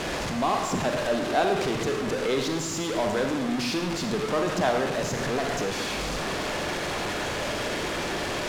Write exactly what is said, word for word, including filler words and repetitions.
Marx had allocated the agency of revolution to the proletariat as a collective.